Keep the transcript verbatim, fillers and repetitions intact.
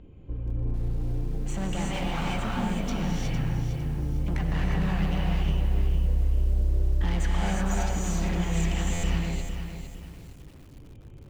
Eyes closed and awareness gathered.